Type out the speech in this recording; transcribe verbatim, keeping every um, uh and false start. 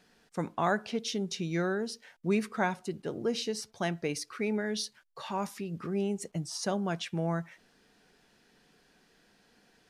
From our kitchen to yours, we've crafted delicious plant-based creamers, coffee, greens, and so much more.